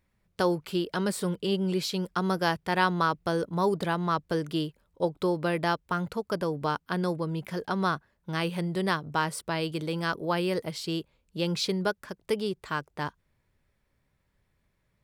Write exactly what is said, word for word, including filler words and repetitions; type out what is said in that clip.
ꯇꯧꯈꯤ ꯑꯃꯁꯨꯡ ꯏꯪ ꯂꯤꯁꯤꯡ ꯑꯃꯒ ꯇꯔꯥꯃꯥꯄꯜ ꯃꯧꯗ꯭ꯔꯥꯃꯥꯄꯜꯒꯤ ꯑꯣꯛꯇꯣꯕꯔꯗ ꯄꯥꯡꯊꯣꯛꯀꯗꯧꯕ ꯑꯅꯧꯕ ꯃꯤꯈꯜ ꯑꯃ ꯉꯥꯏꯍꯟꯗꯨꯅ ꯕꯥꯖꯄꯥꯏꯒꯤ ꯂꯩꯉꯥꯛ ꯋꯥꯌꯦꯜ ꯑꯁꯤ ꯌꯦꯡꯁꯤꯟꯕ ꯈꯛꯇꯒꯤ ꯊꯥꯛꯇ